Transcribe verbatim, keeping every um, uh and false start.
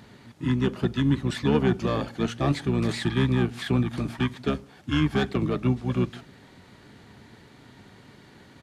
и необходимых условий для гражданского населения в зоне конфликта и в этом году будут